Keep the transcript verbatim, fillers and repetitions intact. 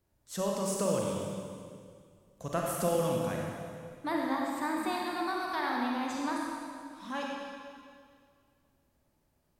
ショートストーリーこたつ討論会。まずは賛成派のママからお願いします。はい。